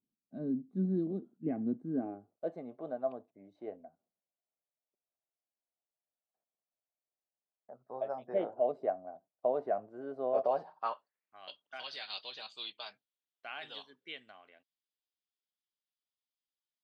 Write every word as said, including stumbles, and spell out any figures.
呃，就是我两个字啊。而且你不能那么局限呐、啊。你可以投降啦，投降只是说投降好，好投降好，投降输一半。答案就是电脑两。